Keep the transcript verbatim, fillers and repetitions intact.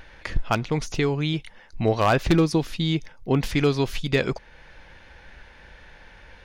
Handlungstheorie, Moralphilosophie und Philosophie der Ökonomie